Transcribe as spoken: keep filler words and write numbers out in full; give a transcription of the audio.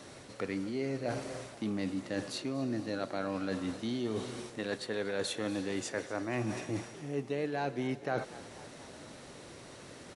preghiera, di meditazione della parola di Dio, della celebrazione dei sacramenti e della vita.